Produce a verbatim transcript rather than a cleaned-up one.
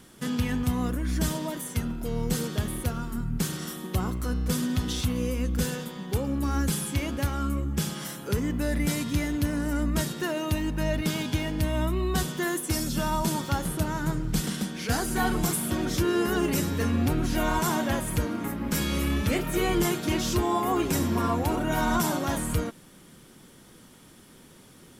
Ертелі кеш ойыма ораласың.